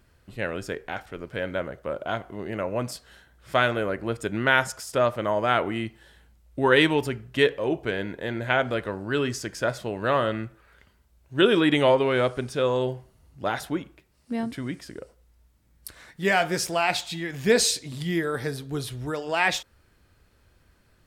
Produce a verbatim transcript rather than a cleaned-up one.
you can't really say after the pandemic, but after, you know, once finally like lifted mask stuff and all that, we were able to get open and had like a really successful run, really leading all the way up until last week, yeah. two weeks ago. Yeah, this last year, this year has was real last